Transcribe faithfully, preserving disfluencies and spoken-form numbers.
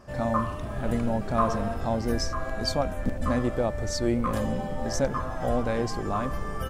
Count having more cars and houses is what many people are pursuing, and is that all there is to life?